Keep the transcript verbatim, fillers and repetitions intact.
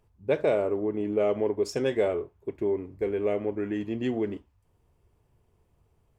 Dakar woni laamorgo Sénégal ko toon galle laamorɗo leydi ndi woni